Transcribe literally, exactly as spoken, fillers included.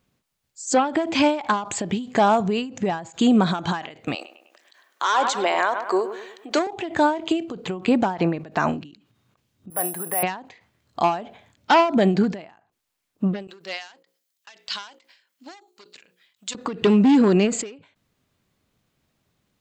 स्वागत है आप सभी का वेद व्यास की महाभारत में। आज मैं आपको दो प्रकार के पुत्रों के बारे में बताऊंगी, बंधुदयात और अबंधुदयात। बंधुदयात अर्थात वो पुत्र जो कुटुंबी होने से